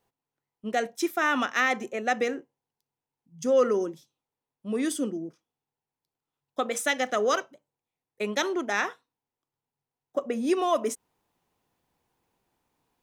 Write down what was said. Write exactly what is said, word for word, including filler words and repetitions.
ngal cifaama aadi e label joololi mo Youssou Ndour ko ɓe sagata worɓe ɓe ngannduɗaa ko ɓe yimooɓe